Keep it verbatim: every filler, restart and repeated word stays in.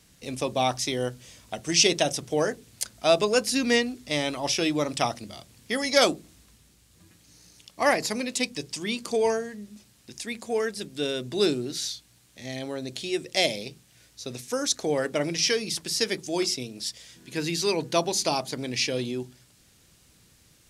info box here. I appreciate that support. Uh, but let's zoom in and I'll show you what I'm talking about. Here we go. All right, so I'm going to take the three chord, the three chords of the blues, and we're in the key of A. So the first chord, but I'm going to show you specific voicings because these little double stops I'm going to show you